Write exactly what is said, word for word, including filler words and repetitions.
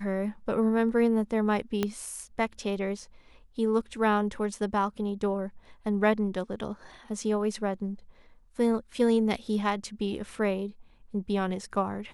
her, but remembering that there might be spectators, he looked round towards the balcony door and reddened a little, as he always reddened, feel- feeling that he had to be afraid and be on his guard.